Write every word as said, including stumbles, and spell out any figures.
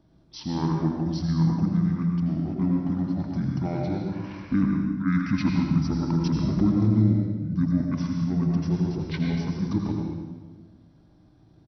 suonare qualcosina, quindi mi metto, avevo un pianoforte in casa e, e che cerco di fare la canzone, ma poi quando devo effettivamente farla faccio una fatica